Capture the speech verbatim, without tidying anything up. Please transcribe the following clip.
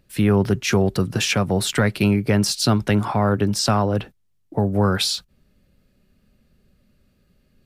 Feel the jolt of the shovel striking against something hard and solid, or worse.